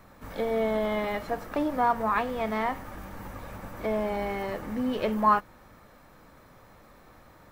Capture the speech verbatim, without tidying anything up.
فد قيمة معينة بالماركة.